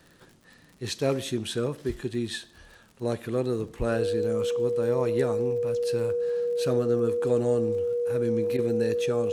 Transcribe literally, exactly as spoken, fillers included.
establish himself, because he's, like a lot of the players in our squad, they are young, but uh, some of them have gone on, having been given their chance